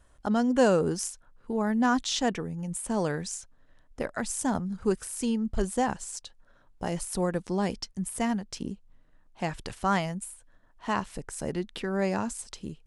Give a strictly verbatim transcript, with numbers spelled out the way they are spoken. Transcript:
Among those who are not shuddering in cellars, there are some who seem possessed by a sort of light insanity, half defiance, half excited curiosity.